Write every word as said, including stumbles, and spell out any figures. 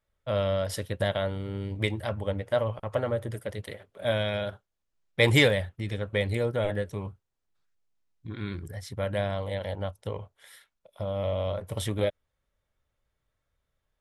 eh, sekitaran bin ah, bukan Bintaro, apa namanya itu dekat itu ya, eh Ben Hill ya, di dekat Ben Hill tuh ada tuh. Mm, nasi Padang yang enak tuh. Eh, terus juga